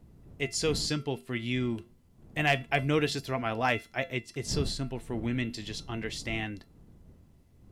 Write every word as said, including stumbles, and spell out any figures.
it's so simple for you, and I've, I've noticed it throughout my life, I, it's, it's so simple for women to just understand